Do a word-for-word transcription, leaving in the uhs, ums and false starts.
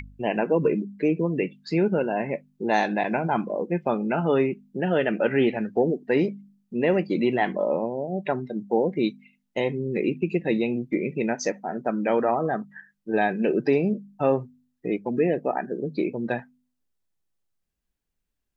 là nó có bị một cái vấn đề chút xíu thôi, là là là nó nằm ở cái phần nó hơi nó hơi nằm ở rìa thành phố một tí. Nếu mà chị đi làm ở trong thành phố thì em nghĩ cái cái thời gian di chuyển thì nó sẽ khoảng tầm đâu đó là là nửa tiếng hơn, thì không biết là có ảnh hưởng đến chị không ta.